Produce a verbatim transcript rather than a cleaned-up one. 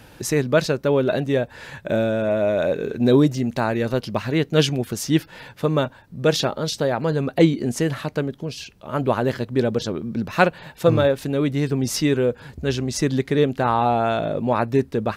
سهل برشا توا الانديه آه النوادي نتاع الرياضات البحريه تنجموا في الصيف، فما برشا انشطه يعملهم اي انسان حتى ما تكونش عنده علاقه كبيره برشا بالبحر. فما م. في النوادي هذم يصير تنجم يصير الكريم تاع معدات بحر